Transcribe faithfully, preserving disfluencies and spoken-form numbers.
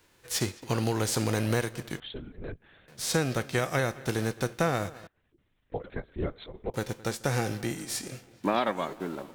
Etsi on mulle semmoinen merkityksellinen. Sen takia ajattelin, että tämä podcast-jakso lopetettaisiin tähän biisiin. Mä arvaan kyllä.